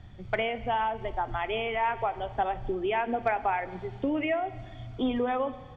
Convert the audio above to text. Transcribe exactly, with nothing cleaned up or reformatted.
empresas, de camarera, cuando estaba estudiando para pagar mis estudios, y luego